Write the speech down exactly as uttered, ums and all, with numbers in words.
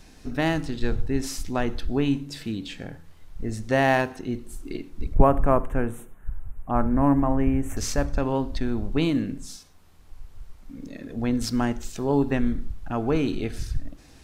advantage of this lightweight feature is that it's, it, the quadcopters are normally susceptible to winds. Winds might throw them away if